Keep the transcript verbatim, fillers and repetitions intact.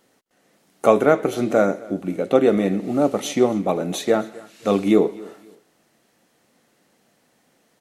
Caldrà presentar obligatòriament una versió en valencià del guió.